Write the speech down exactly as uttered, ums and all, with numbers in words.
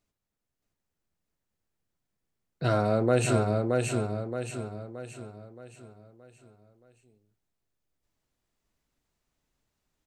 Ah, Ah, imagino. Ah, imagino. imagino. Ah, imagino. Imagino. Imagino. Imagino.